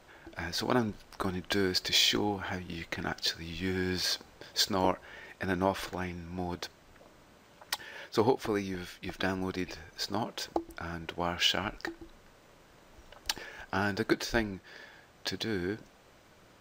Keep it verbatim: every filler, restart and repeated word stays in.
Uh, so what I'm going to do is to show how you can actually use Snort in an offline mode. So hopefully you've you've downloaded Snort and Wireshark, and a good thing to do